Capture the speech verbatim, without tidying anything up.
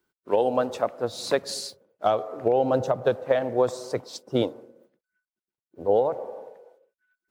Romans chapter six, uh, Romans chapter ten, verse sixteen. Lord,